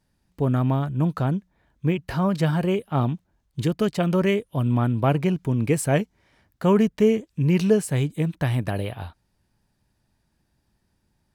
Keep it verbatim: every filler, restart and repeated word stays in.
ᱯᱚᱱᱟᱢᱟ ᱱᱚᱝᱠᱟᱱ ᱢᱤᱫ ᱴᱷᱟᱣ ᱡᱟᱦᱟᱸᱨᱮ ᱟᱢ ᱡᱚᱛᱚ ᱪᱟᱸᱫᱳᱨᱮ ᱚᱱᱢᱟᱱ ᱵᱟᱨᱜᱮᱞ ᱯᱩᱱ ᱜᱮᱥᱟᱭ ᱠᱟᱣᱰᱤ ᱛᱮ ᱱᱤᱨᱞᱟᱹ ᱥᱟᱹᱦᱤᱡ ᱮᱢ ᱛᱟᱦᱮᱸ ᱫᱟᱲᱮᱭᱟᱜᱼᱟ ᱾